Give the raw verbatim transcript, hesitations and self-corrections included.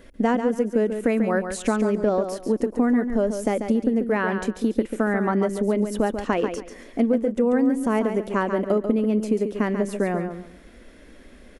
That was a good framework, strongly built, with a corner post set deep in the ground to keep it firm on this wind-swept height, and with a door in the side of the cabin opening into the canvas room.